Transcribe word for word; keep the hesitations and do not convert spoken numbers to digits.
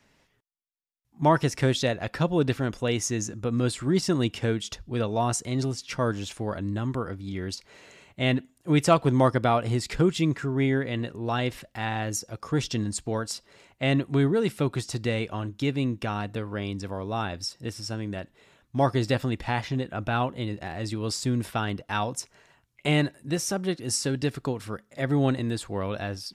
Mark has coached at a couple of different places, but most recently coached with the Los Angeles Chargers for a number of years. And we talk with Mark about his coaching career and life as a Christian in sports. And we really focus today on giving God the reins of our lives. This is something that Mark is definitely passionate about, and as you will soon find out. And this subject is so difficult for everyone in this world, as